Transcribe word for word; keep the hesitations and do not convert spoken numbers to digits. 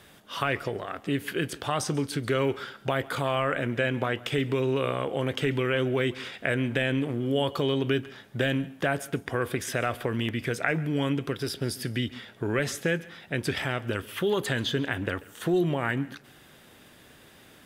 hike a lot. If it's possible to go by car and then by cable uh, on a cable railway and then walk a little bit, then that's the perfect setup for me, because I want the participants to be rested and to have their full attention and their full mind